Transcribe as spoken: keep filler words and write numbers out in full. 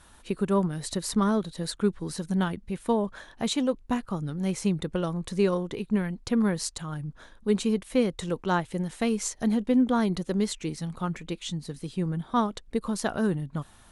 She could almost have smiled at her scruples of the night before. As she looked back on them, they seemed to belong to the old ignorant, timorous time, when she had feared to look life in the face, and had been blind to the mysteries and contradictions of the human heart, because her own had not.